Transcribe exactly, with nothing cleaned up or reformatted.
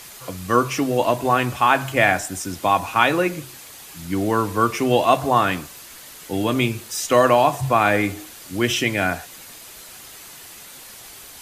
a virtual upline podcast. This is Bob Heilig, your virtual upline. Well, let me start off by wishing a